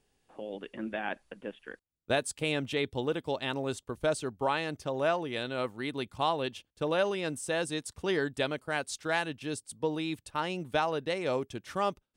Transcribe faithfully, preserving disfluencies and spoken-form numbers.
hold in that district. That's K M J political analyst Professor Brian Tellelian of Reedley College. Tellelian says it's clear Democrat strategists believe tying Valadao to Trump